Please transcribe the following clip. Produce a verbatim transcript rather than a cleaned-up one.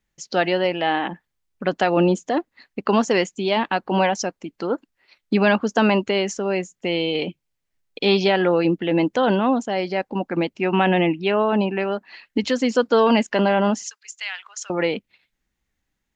vestuario de la protagonista, de cómo se vestía a cómo era su actitud. Y bueno, justamente eso, este, ella lo implementó, ¿no? O sea, ella como que metió mano en el guión y luego, de hecho, se hizo todo un escándalo, no sé si supiste algo sobre